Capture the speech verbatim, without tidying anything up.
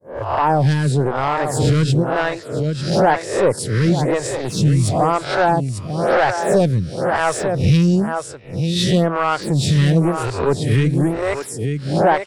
Biohazard and Onyx Judgment Night. Track six, Rage Against the Machines Bomb Track. Track seven, House of Pain. Shamrocks and Shenanigans, Butch Vig remix. Track